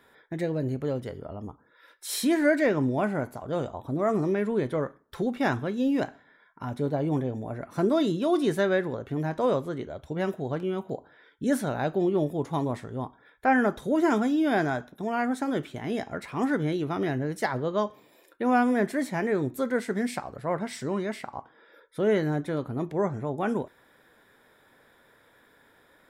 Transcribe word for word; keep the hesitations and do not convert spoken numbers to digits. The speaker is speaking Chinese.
那这个问题不就解决了吗？其实这个模式早就有，很多人可能没注意，就是图片和音乐啊，就在用这个模式。很多以 U G C 为主的平台都有自己的图片库和音乐库，以此来供用户创作使用。但是呢，图片和音乐呢，总的来说相对便宜，而长视频一方面这个价格高，另外一方面之前这种自制视频少的时候，它使用也少，所以呢，这个可能不是很受关注。